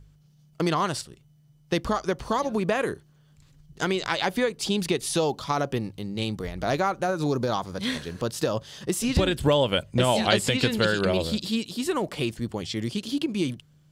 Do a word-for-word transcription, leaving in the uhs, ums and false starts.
I mean, honestly, they pro they're probably yeah. better. I mean, I, I feel like teams get so caught up in, in name brand, but I got that is a little bit off of a tangent, but still. But it's relevant. No, I think it's very relevant. I mean, he, he, he's an okay three-point shooter. He, he can be a